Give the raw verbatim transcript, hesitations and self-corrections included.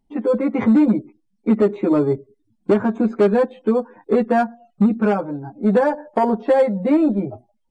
Значит, вот этих денег этот человек. Я хочу сказать, что это неправильно. И да, получает деньги